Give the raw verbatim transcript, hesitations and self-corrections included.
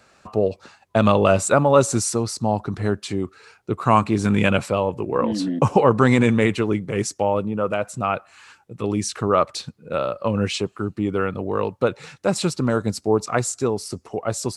M L S. M L S is so small compared to the Cronkies in the N F L of the world, mm-hmm. or bringing in Major League Baseball. And, you know, that's not the least corrupt uh, ownership group either in the world, but that's just American sports. I still support, I still